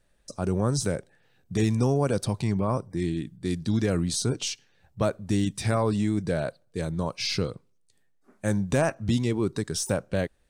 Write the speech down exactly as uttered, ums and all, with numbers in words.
are the ones that they know what they're talking about, they, they do their research, but they tell you that they are not sure. And that being able to take a step back